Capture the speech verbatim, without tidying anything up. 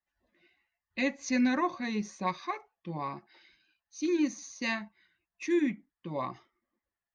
Etsin rohõissa hattua, sinisse tšüüttua.